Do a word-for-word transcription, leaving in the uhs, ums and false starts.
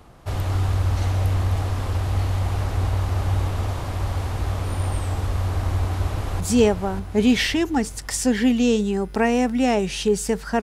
Дева. Решимость, к сожалению, проявляющаяся в характере